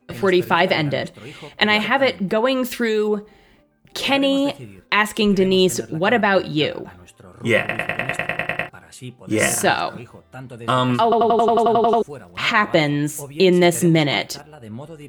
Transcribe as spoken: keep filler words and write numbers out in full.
forty-five ended. And I have it going through Kenny asking Denise, what about you? Yeah. Yeah. So, um, happens in this minute.